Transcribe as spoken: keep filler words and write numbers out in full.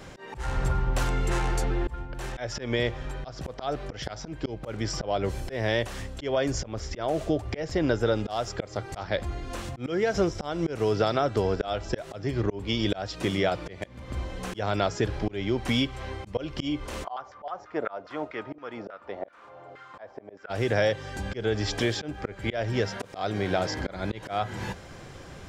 ऐसे में अस्पताल प्रशासन के ऊपर भी सवाल उठते हैं कि वह इन समस्याओं को कैसे नजरअंदाज कर सकता है। लोहिया संस्थान में रोजाना दो हज़ार से अधिक रोगी इलाज के लिए आते हैं। यहाँ न सिर्फ पूरे यूपी बल्कि आसपास के राज्यों के भी मरीज आते हैं। ऐसे में जाहिर है कि रजिस्ट्रेशन प्रक्रिया ही अस्पताल में इलाज कराने का